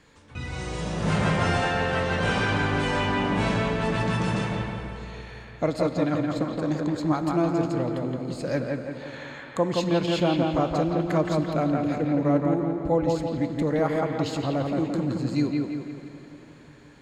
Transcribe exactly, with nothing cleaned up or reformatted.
أرسلتنا سمعتنا سمعتنا زرتراتو إسعاد كوميشنر شان باتن كاب سلطان الحرم مرادو بوليس فيكتوريا حدش حلافيو كمززيو